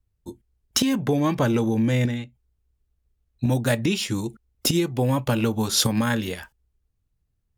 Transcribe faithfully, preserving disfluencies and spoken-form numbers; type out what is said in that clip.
tye boma pa lobo mene. Mogadishu tye boma pa lobo Somalia.